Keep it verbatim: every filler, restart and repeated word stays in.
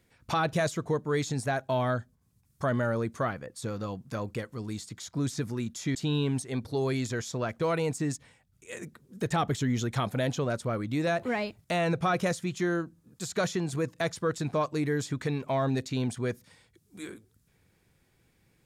Podcasts are corporations that are primarily private. So they'll they'll get released exclusively to teams, employees, or select audiences. The topics are usually confidential. That's why we do that. Right. And the podcasts feature discussions with experts and thought leaders who can arm the teams with